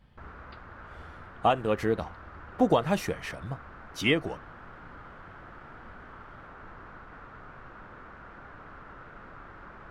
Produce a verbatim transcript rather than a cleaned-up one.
安德知道，不管他选什么，结果